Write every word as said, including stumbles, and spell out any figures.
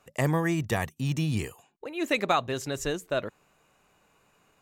emory dot e d u. When you think about businesses that are